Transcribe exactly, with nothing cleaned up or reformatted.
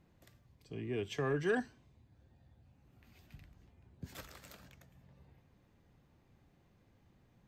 So you get a charger.